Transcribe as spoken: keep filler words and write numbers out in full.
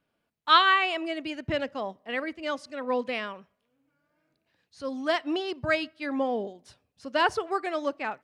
I am going to be the pinnacle, and everything else is going to roll down. So let me break your mold. So that's what we're going to look at